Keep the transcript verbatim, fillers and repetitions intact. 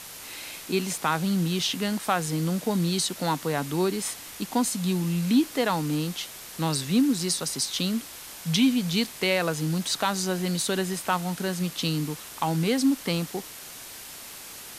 Ele estava em Michigan fazendo um comício com apoiadores e conseguiu literalmente, nós vimos isso assistindo, dividir telas. Em muitos casos as emissoras estavam transmitindo ao mesmo tempo